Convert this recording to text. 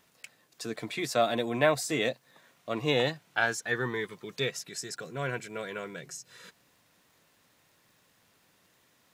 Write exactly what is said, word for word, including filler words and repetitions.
to the computer, and it will now see it on here as a removable disc. You'll see it's got nine hundred ninety-nine megs.